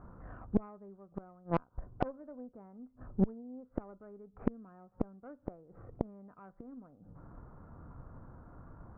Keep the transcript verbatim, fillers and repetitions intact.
while they were growing up. Over the weekend, we celebrated two milestone birthdays in our family.